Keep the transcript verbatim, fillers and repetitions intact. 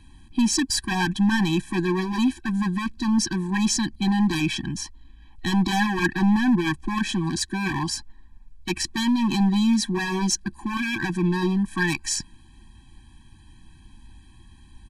He subscribed money for the relief of the victims of recent inundations, and dowered a number of portionless girls, expending in these ways a quarter of a million francs.